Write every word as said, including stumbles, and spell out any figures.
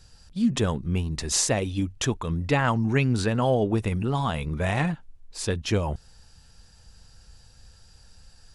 "You don't mean to say you took 'em down, rings and all, with him lying there?" said Joe.